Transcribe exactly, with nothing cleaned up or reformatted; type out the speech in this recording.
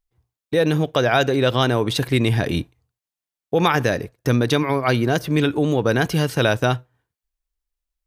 لأنه قد عاد إلى غانا وبشكل نهائي. ومع ذلك تم جمع عينات من الأم وبناتها الثلاثة